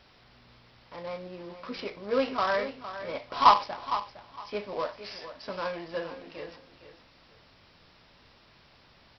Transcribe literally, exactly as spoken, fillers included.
and then you push it really hard, and it pops out. See if it works. Sometimes it doesn't because